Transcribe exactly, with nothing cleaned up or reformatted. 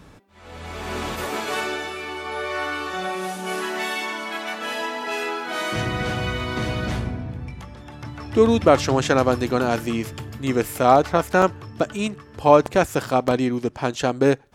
درود بر شما شنوندگان عزیز، نیو صدر هستم و این پادکست خبری روز پنجشنبه